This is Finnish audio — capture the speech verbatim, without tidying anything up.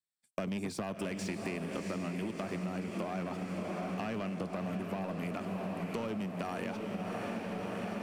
tai mihin Salt Lake Cityin, niin, tota, niin Utahin naiset on aivan, aivan tota, niin valmiina toimintaan ja